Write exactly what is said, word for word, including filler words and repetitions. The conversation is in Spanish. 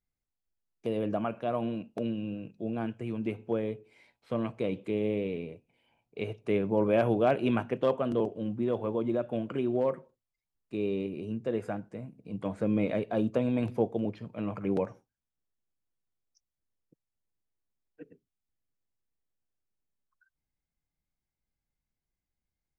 que de verdad marcaron un, un antes y un después, son los que hay que este, volver a jugar. Y más que todo cuando un videojuego llega con un reward, que es interesante. Entonces me, ahí, ahí también me enfoco mucho en los rewards.